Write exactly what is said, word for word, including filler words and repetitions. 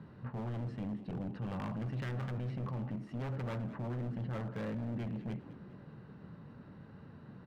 Folien sind, die Unterlagen. Es ist einfach ein bisschen komplizierter, weil die Folien sich halt äh, wirklich mit